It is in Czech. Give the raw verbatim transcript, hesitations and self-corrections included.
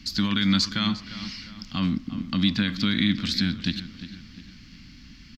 festivaly dneska a, a víte, jak to je i prostě teď